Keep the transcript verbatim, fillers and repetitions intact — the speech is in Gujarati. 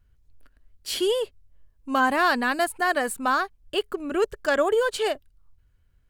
છી! મારા અનાનસના રસમાં એક મૃત કરોળિયો છે.